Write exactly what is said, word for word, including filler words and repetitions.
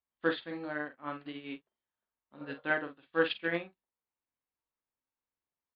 first finger on the on the third of the first string,